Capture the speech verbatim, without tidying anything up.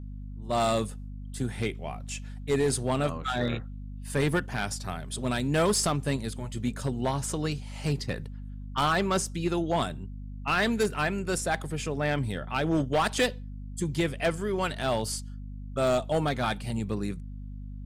love to hate watch. It is one of oh, my sure. favorite pastimes. When I know something is going to be colossally hated, I must be the one. I'm the I'm the sacrificial lamb here. I will watch it to give everyone else the, oh my God, can you believe